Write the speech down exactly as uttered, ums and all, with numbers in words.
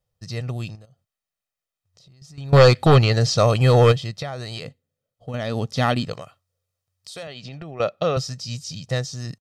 时间录音呢？其实是因为过年的时候，因为我有些家人也回来我家里了嘛。虽然已经录了二十几集，但是